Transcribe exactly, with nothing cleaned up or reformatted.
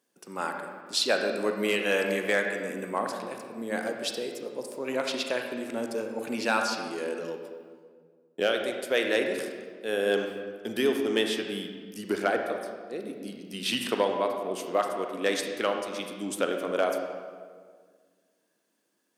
te maken. Dus ja, er wordt meer, uh, meer werk in de, in de markt gelegd, wordt meer uitbesteed. Wat, wat voor reacties krijgen jullie vanuit de organisatie uh, erop? Ja, ik denk tweeledig. Uh, een deel van de mensen die, die begrijpt dat. Hè? Die, die, die ziet gewoon wat er van ons verwacht wordt. Die leest de krant, die ziet de doelstelling van de Raad van